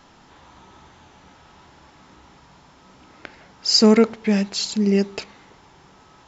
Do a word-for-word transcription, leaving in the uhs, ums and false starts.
сорок пять лет